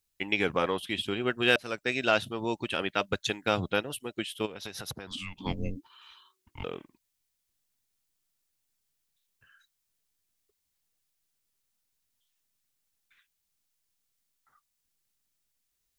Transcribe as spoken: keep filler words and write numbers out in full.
नहीं कर पा रहा हूँ उसकी स्टोरी, बट मुझे ऐसा लगता है कि लास्ट में वो कुछ अमिताभ बच्चन का होता है ना उसमें, कुछ तो ऐसे सस्पेंस जो था वो। अ,